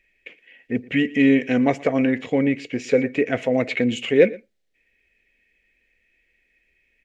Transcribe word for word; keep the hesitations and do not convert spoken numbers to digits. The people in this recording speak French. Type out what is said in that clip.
Et puis et un master en électronique, spécialité informatique industrielle.